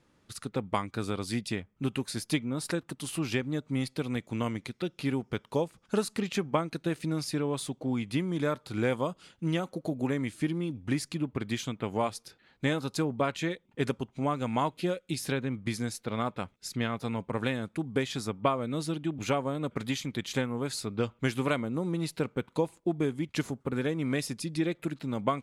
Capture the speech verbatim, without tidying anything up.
Българската банка за развитие. До тук се стигна, след като служебният министър на икономиката Кирил Петков разкри, че банката е финансирала с около един милиард лева няколко големи фирми, близки до предишната власт. Нейната цел обаче е да подпомага малкия и среден бизнес в страната. Смяната на управлението беше забавена заради обжалване на предишните членове в съда. Междувременно министър Петков обяви, че в определени месеци директорите на банката